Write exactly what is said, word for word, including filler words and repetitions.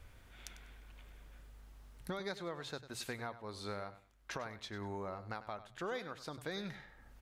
Well, I guess whoever set this thing up was uh, trying to uh, map out the terrain or something.